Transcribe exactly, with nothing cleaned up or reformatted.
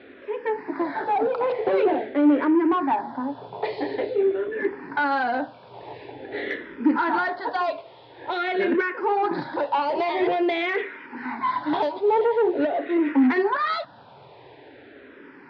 Amy, I'm your mother, okay? Your mother? Uh, I'd like to thank Island Records for everyone there. And right